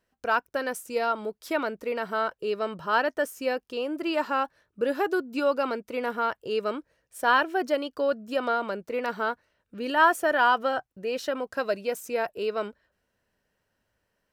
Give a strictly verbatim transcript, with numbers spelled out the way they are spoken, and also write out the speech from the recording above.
प्राक्तनस्य मुख्यमन्त्रिणः एवं भारतस्य केन्द्रीयः बृहदुद्योगमन्त्रिणः एवं सार्वजनिकोद्यम मन्त्रिणः विलासराव देशमुखवर्यस्य एवं